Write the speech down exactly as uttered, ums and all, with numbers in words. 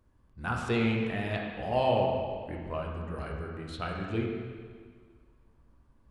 Nothing at all, replied the driver decidedly.